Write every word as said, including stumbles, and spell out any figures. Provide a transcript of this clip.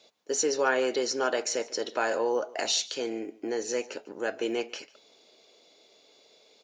This is why it is not accepted by all Ashkenazic rabbinic